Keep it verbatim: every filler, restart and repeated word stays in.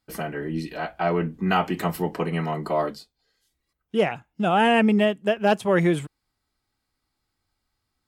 defender. He's, I, I would not be comfortable putting him on guards. Yeah, no, I mean, that, that that's where he was